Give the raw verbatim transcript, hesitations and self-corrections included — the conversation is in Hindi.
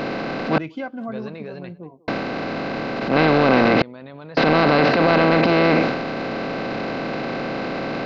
वो देखिए आपने हॉलीवुड गजनी की गजनी गवर्नमेंट तो? नहीं वो नहीं देखी मैंने मैंने सुना था इसके बारे में कि